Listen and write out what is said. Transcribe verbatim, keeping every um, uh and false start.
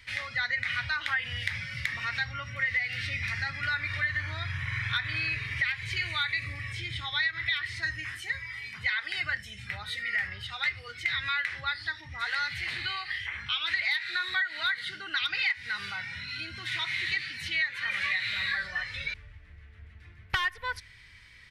যাদের ভাতা হয়নি, ভাতাগুলো করে দেয়নি, সেই ভাতাগুলো আমি করে দেবো। আমি যাচ্ছি, ওয়ার্ডে ঘুরছি, সবাই আমাকে আশ্বাস দিচ্ছে যে আমি এবার জিতবো, অসুবিধা নেই। সবাই বলছে আমার ওয়ার্ডটা খুব ভালো আছে। শুধু আমাদের এক নাম্বার ওয়ার্ড, শুধু নামেই এক নাম্বার, কিন্তু সব থেকে পিছিয়ে আছে আমাদের এক নাম্বার ওয়ার্ড। পাঁচ বছর